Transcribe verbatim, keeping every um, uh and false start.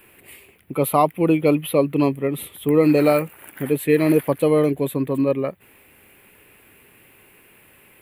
ఇంకా సాప్ పొడి కలిపి చల్లుతున్నాం ఫ్రెండ్స్. చూడండి ఎలా అంటే చేను అనేది పచ్చబడడం కోసం తొందరలో.